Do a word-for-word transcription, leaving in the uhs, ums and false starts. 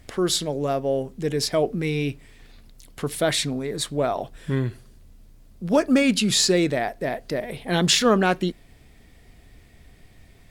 personal level that has helped me professionally as well. Hmm. What made you say that that day? And I'm sure I'm not the